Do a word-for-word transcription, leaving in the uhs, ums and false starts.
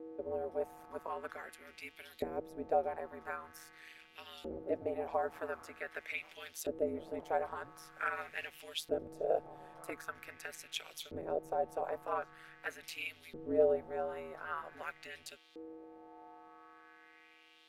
Similar with, with all the guards, we were deep in our gaps, we dug on every bounce. Um, it made it hard for them to get the pain points that they usually try to hunt, um, and it forced them to take some contested shots from the outside. So I thought as a team we really, really uh, locked into